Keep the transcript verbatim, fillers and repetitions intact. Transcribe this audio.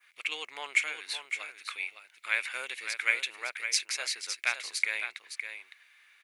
But Lord Montrose, replied the Queen, I have heard of his great and rapid successes of battles gained.